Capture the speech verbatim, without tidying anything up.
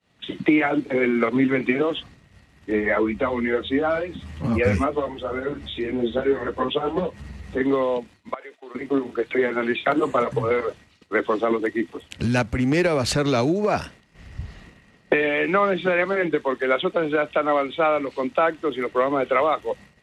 existía antes del dos mil veintidós, eh, auditaba universidades, okay. y además vamos a ver si es necesario reforzarlo. Tengo varios currículums que estoy analizando para poder reforzar los equipos. ¿La primera va a ser la UBA? Eh, no necesariamente, porque las otras ya están avanzadas los contactos y los programas de trabajo.